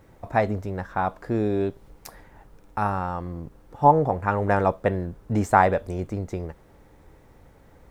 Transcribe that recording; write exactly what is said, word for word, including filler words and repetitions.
อภัยจริงๆนะครับคือห้องของทางโรงแรมเราเป็นดีไซน์แบบนี้จริงๆนะ